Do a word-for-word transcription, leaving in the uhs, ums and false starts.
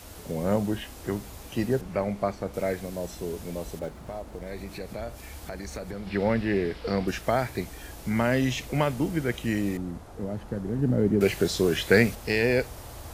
com ambos. Eu queria dar um passo atrás no nosso, no nosso bate-papo, né? A gente já está ali sabendo de onde ambos partem, mas uma dúvida que eu acho que a grande maioria das pessoas tem é